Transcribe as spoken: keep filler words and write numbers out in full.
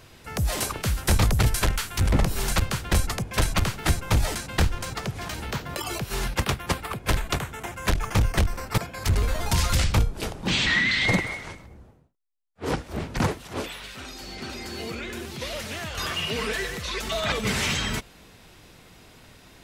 オレンジアーム